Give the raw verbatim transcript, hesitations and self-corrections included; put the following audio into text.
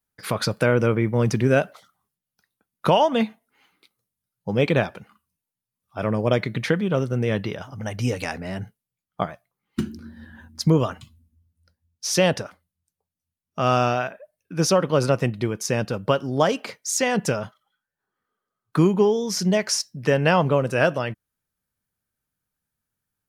fucks up there that would be willing to do that, call me. We'll make it happen. I don't know what I could contribute other than the idea. I'm an idea guy, man. All right. Let's move on. Santa. Uh, this article has nothing to do with Santa, but like Santa, Google's next, then now I'm going into headline.